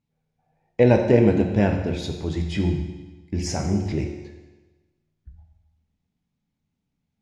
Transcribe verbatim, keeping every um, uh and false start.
Ella tema da perder seposiziun, il sa nus clet.